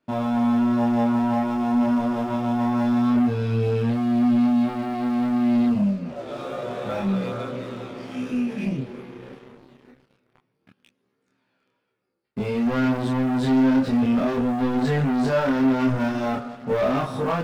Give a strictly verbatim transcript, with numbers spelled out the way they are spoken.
إذا زلزلت الأرض زلزالها وأخرج